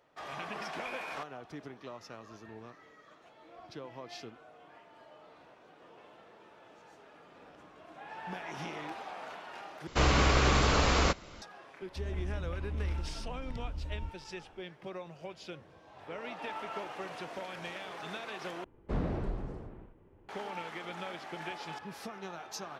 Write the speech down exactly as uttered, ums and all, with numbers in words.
And he's got it. I know, people in glass houses and all that. Joel Hodgson. Mayhew. Who gave you hello, didn't he? There's so much emphasis being put on Hodgson. Very difficult for him to find the out, and that is a corner given those conditions. Funga that time.